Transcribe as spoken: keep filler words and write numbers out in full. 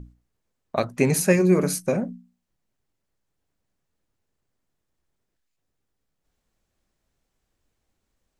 Akdeniz sayılıyor orası da.